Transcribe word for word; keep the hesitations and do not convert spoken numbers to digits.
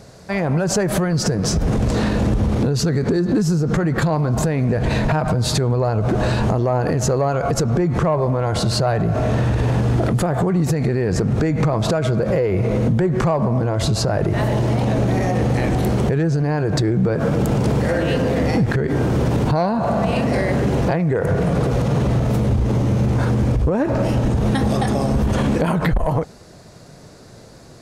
I am. Let's say, for instance, let's look at this. This is a pretty common thing that happens to a lot of, a lot. It's a lot of. It's a big problem in our society. In fact, what do you think it is? A big problem. Starts with the A. A big problem in our society. It is an attitude, but huh? Anger. Anger. What? Alcohol. Alcohol.